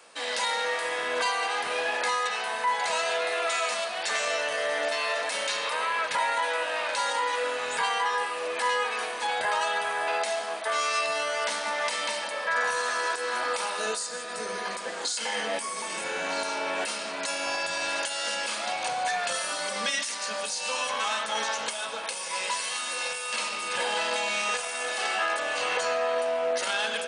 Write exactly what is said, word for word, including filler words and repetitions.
Midst of the storm, I most rather trying to